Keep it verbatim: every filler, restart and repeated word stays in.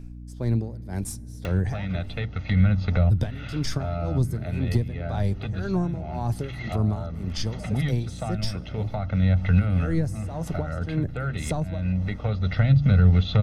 Explainable events started playing that tape a few minutes ago. The Bennington Triangle uh, was the name given uh, by a paranormal author from Vermont um, named Joseph A. Citro. Two o'clock in the afternoon, area southwestern, or two thirty, southwest. And because the transmitter was so